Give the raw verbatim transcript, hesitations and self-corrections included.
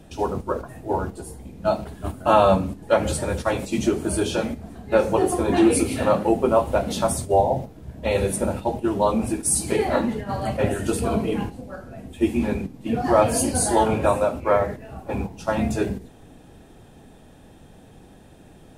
short of breath or just speaking up. Okay. Um, I'm just going to try and teach you a position that what it's going to do is it's going to open up that chest wall, and it's going to help your lungs expand, and you're just going to be taking in deep breaths and slowing down that breath and trying to